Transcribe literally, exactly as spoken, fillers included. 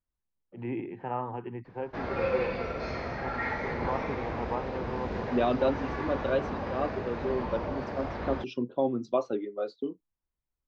in die, keine Ahnung, halt in die Türkei fliege, dass wir dann zu einem Master in Albanien oder sowas und Ja, und dann sind es immer dreißig Grad oder so und bei fünfundzwanzig kannst du schon kaum ins Wasser gehen, weißt du?